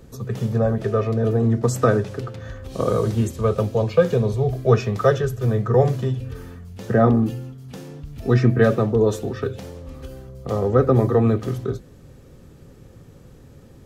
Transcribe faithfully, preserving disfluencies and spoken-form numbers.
Такие динамики даже, наверное, не поставить, как э, есть в этом планшете, но звук очень качественный, громкий, прям очень приятно было слушать. Э, в этом огромный плюс. То есть